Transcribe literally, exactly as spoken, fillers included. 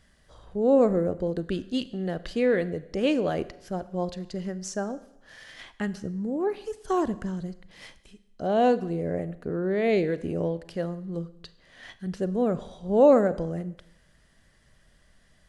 Horrible to be eaten up here in the daylight, thought Walter to himself, and the more he thought about it, the uglier and grayer the old kiln looked, and the more horrible and